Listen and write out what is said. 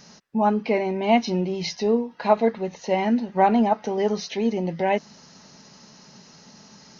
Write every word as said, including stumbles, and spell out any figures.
One can imagine these two, covered with sand, running up the little street in the bright